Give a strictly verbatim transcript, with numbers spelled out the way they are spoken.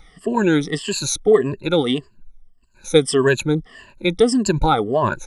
Foreigners, it's just a sport in Italy, said Sir Richmond. It doesn't imply want.